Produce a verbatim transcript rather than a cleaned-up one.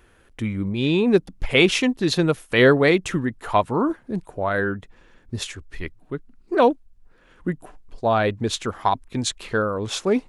"Do you mean that the patient is in a fair way to recover?" inquired Mister Pickwick. "No," replied Mister Hopkins carelessly.